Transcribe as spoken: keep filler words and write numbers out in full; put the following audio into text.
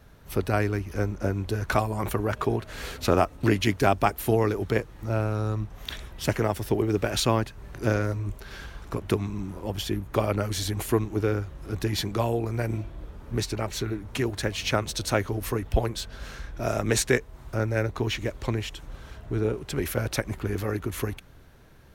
for Daly and, and uh, Carline for record. So that rejigged our back four a little bit. Um, second half I thought we were the better side. Um, got done, obviously, got our noses in front with a, a decent goal, and then missed an absolute gilt-edged chance to take all three points. Uh, missed it, and then of course you get punished with a, to be fair, technically a very good free kick.